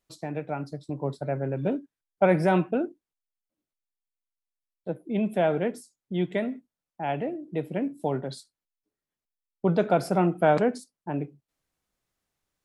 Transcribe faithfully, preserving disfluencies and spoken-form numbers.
standard transaction codes are available. For example, in favorites, you can add in different folders. Put the cursor on favorites and